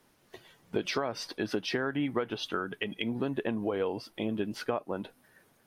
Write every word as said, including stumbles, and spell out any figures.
The Trust is a charity registered in England and Wales and in Scotland.